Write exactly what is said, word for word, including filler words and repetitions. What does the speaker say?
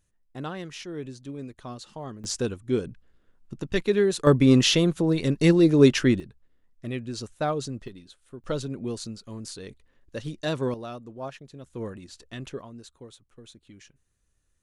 and I am sure it is doing the cause harm instead of good. But the picketers are being shamefully and illegally treated, and it is a thousand pities, for President Wilson's own sake, that he ever allowed the Washington authorities to enter on this course of persecution.